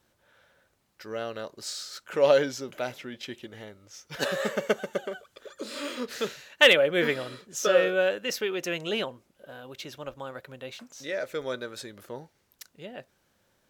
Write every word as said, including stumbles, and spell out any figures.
drown out the cries of battery chicken hens. Anyway, moving on. So, so uh, this week we're doing Leon, uh, which is one of my recommendations. Yeah, a film I'd never seen before. Yeah.